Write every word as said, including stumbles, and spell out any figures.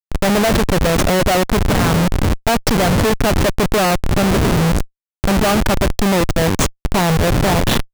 when the vegetables are about cooked down, add to them two cups of the broth from the beans, and one cup of tomatoes, canned or fresh.